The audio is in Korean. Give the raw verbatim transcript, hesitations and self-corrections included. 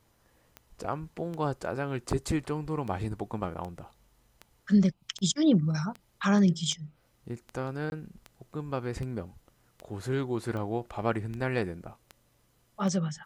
짬뽕과 짜장을 제칠 정도로 맛있는 볶음밥이 나온다. 근데 기준이 뭐야? 바라는 기준. 일단은 볶음밥의 생명, 고슬고슬하고 밥알이 흩날려야 된다. 맞아, 맞아.